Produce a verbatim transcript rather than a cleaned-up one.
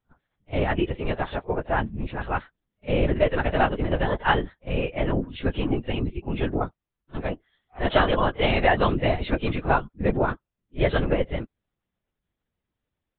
עדי, תשימי אותה עכשיו פה בצד, אני אשלח לך. ובעצם הכתבה הזאת מדברת על אילו שווקים נמצאים בסיכון של בועה. אוקיי? אז אפשר לראות באדום זה שווקים שכבר בבועה. יש לנו בעצם